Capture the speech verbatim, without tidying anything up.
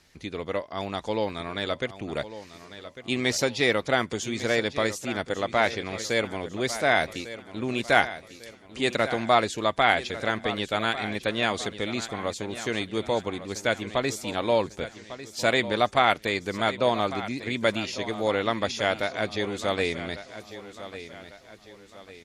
Il titolo però ha una colonna, non è l'apertura. Il Messaggero, Trump su Israele e Palestina, per la pace non servono due stati. L'Unità, pietra tombale sulla pace, Trump e Netanyahu seppelliscono la soluzione di due popoli, due stati in Palestina. L'O L P sarebbe l'apartheid, ma Donald ribadisce che vuole l'ambasciata a Gerusalemme.